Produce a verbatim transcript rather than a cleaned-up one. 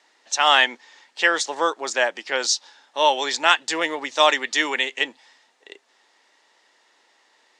time, Karis LeVert was that because, oh, well, he's not doing what we thought he would do, and it, and